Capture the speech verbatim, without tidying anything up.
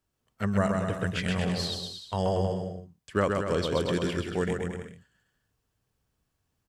I'm running different channels all throughout the place while I do this recording.